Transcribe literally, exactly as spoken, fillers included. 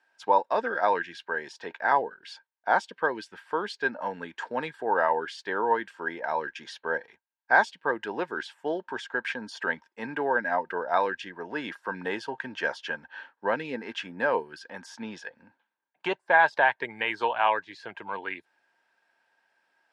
While other allergy sprays take hours, Astepro is the first and only twenty-four hour steroid-free allergy spray. Astepro delivers full prescription-strength indoor and outdoor allergy relief from nasal congestion, runny and itchy nose, and sneezing. Get fast-acting nasal allergy symptom relief